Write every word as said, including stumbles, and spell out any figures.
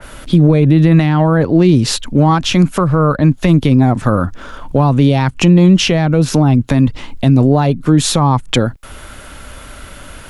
He waited an hour at least, watching for her and thinking of her, while the afternoon shadows lengthened and the light grew softer.